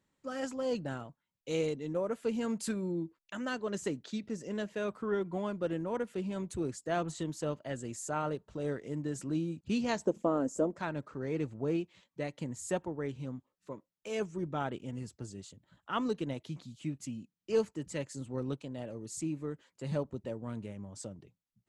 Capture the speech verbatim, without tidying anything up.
last leg now. And in order for him to, I'm not going to say keep his N F L career going, but in order for him to establish himself as a solid player in this league, he has to find some kind of creative way that can separate him from everybody in his position. I'm looking at Keke Coutee if the Texans were looking at a receiver to help with that run game on Sunday.